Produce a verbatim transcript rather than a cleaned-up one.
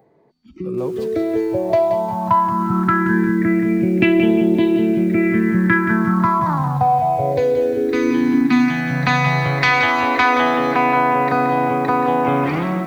Dat loopt.